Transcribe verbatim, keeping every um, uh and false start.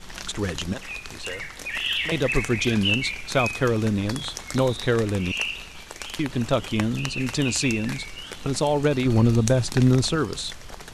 Regiment, he said, made up of Virginians, South Carolinians, North Carolinians, few Kentuckians and Tennesseans, but it's already one of the best in the service.